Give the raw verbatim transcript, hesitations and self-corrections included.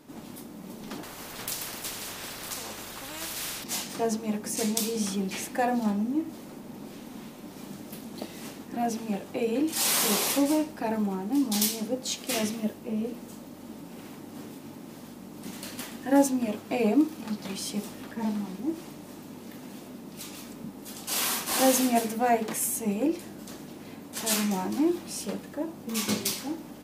Размер икс эль на резинке с карманами. Размер эль, хлопковые карманы, молния, выточки, размер эль. Размер эм, внутри сетки карманы. Размер два икс эль, карманы, сетка, резинка.